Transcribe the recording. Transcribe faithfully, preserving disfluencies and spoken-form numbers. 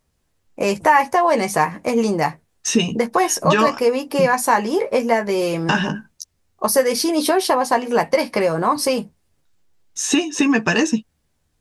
Eh, está, está buena esa, es linda. Sí, Después, otra yo, que vi que va a salir es la de, mm, ajá, o sea, de Ginny y George ya va a salir la tres creo, ¿no? Sí. sí, sí, me parece.